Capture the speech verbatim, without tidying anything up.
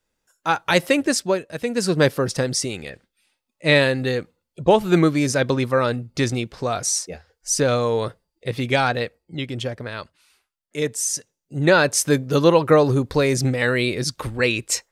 I, I think this what I think this was my first time seeing it, and uh, both of the movies I believe are on Disney Plus. Yeah. So if you got it, you can check them out. It's nuts. The the little girl who plays Mary is great.